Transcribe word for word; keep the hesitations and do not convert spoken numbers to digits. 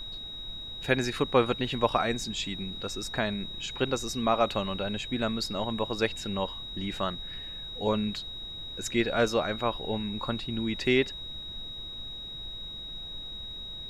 Fantasy Football wird nicht in Woche eins entschieden. Das ist kein Sprint, das ist ein Marathon und deine Spieler müssen auch in Woche sechzehn noch liefern. Und es geht also einfach um Kontinuität.